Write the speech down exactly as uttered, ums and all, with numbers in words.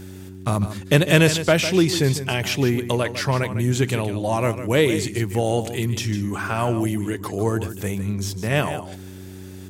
Um, and, and especially since actually electronic music in a lot of ways evolved into how we record things now.